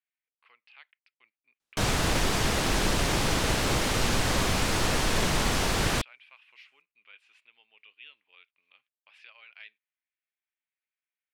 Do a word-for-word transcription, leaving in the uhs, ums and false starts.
Kontakt und einfach verschwunden, weil sie es nicht mehr moderieren wollten, ne? Was ja auch ein